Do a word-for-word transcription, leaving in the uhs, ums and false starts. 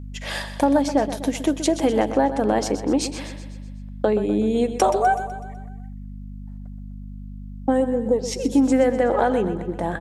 Talaşlar tutuştukça tellaklar talaş etmiş. Ay talaş. Aynen. İkinciden de alayım bir daha.